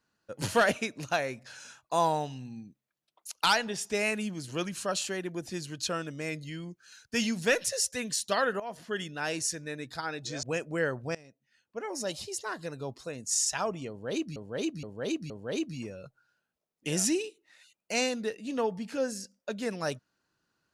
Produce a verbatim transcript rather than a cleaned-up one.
right? Like, um, I understand he was really frustrated with his return to Man U. The Juventus thing started off pretty nice, and then it kind of just yeah. went where it went. But I was like, he's not going to go play in Saudi Arabia, Arabia, Arabia, Arabia. Yeah. Is he? And, you know, because, again, like,